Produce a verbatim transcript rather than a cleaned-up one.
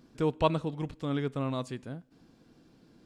те отпаднаха от групата на Лигата на нациите.